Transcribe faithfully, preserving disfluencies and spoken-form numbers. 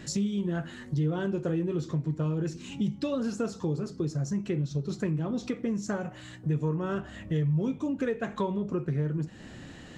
cocina, llevando, trayendo los computadores, y todas estas cosas pues hacen que nosotros tengamos que pensar de forma eh, muy concreta cómo proteger nuestra